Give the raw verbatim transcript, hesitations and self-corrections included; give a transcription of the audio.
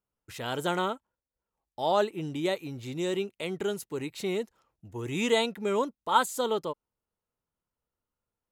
हुशार जाणा, all India engineering entrance परिक्षेंत बरी रँक मेळोवन पास जालो तो.